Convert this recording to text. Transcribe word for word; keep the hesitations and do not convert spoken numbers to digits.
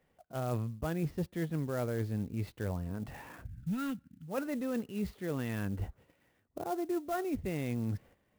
of bunny sisters and brothers in Easterland. What do they do in Easterland? Well, they do bunny things.